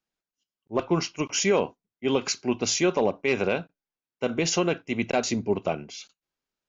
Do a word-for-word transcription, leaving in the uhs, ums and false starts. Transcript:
La construcció i l'explotació de la pedra també són activitats importants.